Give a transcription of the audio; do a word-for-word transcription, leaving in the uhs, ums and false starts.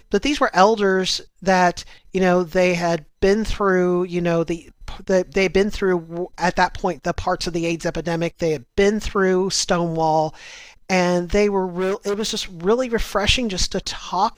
But these were elders that, you know, they had been through, you know, the, the they'd been through at that point the parts of the AIDS epidemic. They had been through Stonewall, and they were real. It was just really refreshing just to talk